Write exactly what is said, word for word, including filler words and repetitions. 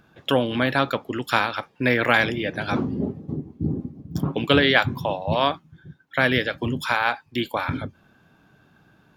ตรงไม่เท่ากับคุณลูกค้าครับในรายละเอียดนะครับผมก็เลยอยากขอรายละเอียดจากคุณลูกค้าดีกว่าครับ